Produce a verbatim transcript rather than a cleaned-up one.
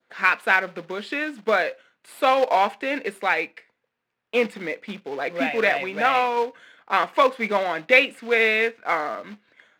hops out of the bushes, but so often it's like intimate people, like people right, that right, we right. know, uh, folks we go on dates with. Um,